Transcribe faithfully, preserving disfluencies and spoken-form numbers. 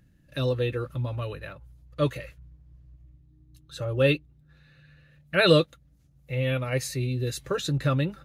Elevator. I'm on my way down. Okay. So I wait, and I look, and I see this person coming